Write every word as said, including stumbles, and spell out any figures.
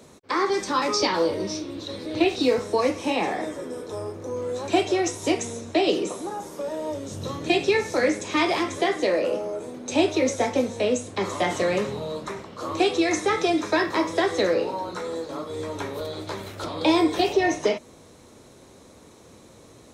Avatar Challenge. Pick your fourth hair. Pick your sixth face. Pick your first head accessory. Take your second face accessory. Pick your second front accessory. And pick your sixth